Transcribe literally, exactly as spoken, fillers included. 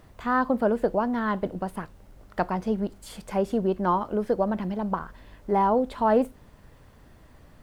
ถ้าคุณเฟิร์นรู้สึกว่างานเป็นอุปสรรคกับการใช้ใช้ชีวิตเนาะรู้สึกว่ามันทำให้ลำบากแล้วช้อยส์